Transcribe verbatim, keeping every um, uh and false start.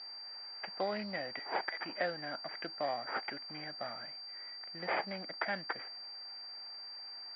The boy noticed the owner of the bar stood nearby, listening attentively.